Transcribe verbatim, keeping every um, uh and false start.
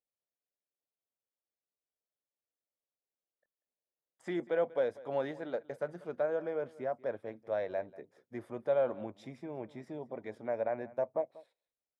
Sí, pero pues, como dices, la estás disfrutando de la universidad, perfecto, adelante. Disfrútala muchísimo, muchísimo, porque es una gran etapa